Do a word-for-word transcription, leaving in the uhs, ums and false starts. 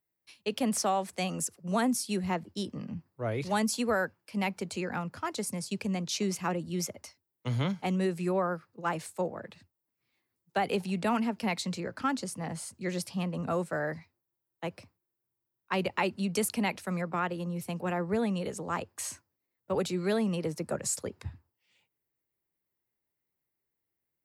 It can solve things once you have eaten. Right. Once you are connected to your own consciousness, you can then choose how to use it mm-hmm. and move your life forward. But if you don't have connection to your consciousness, you're just handing over, like, I, I, you disconnect from your body and you think, what I really need is likes. But what you really need is to go to sleep.